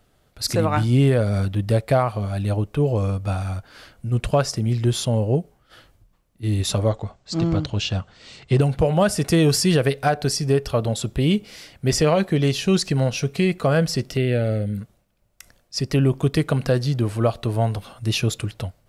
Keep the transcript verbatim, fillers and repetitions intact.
Parce que c'est les vrai. billets euh, de Dakar euh, aller-retour, euh, bah, nous trois, c'était mille deux cents euros. Et ça va, quoi. C'était mmh. pas trop cher. Et donc, pour moi, c'était aussi... J'avais hâte aussi d'être dans ce pays. Mais c'est vrai que les choses qui m'ont choqué, quand même, c'était... Euh, c'était le côté, comme tu as dit, de vouloir te vendre des choses tout le temps.